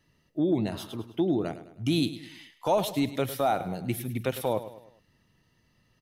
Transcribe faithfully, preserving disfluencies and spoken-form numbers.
una struttura di costi di performance, di, di performance